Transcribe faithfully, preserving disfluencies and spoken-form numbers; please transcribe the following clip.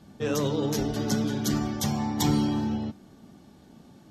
Bill.